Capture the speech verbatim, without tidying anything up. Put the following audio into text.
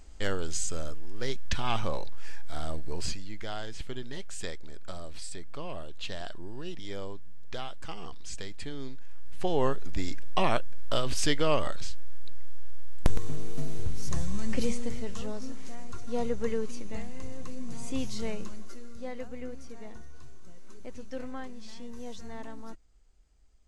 Arizona, uh, Lake Tahoe. Uh, we'll see you guys for the next segment of cigar chat radio dot com. Stay tuned for the art of cigars. Кристофер Джозеф, я люблю тебя. Си Джей, я люблю тебя. Этот дурманящий нежный аромат.